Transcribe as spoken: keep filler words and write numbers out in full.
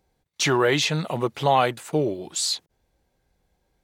Duration of applied force.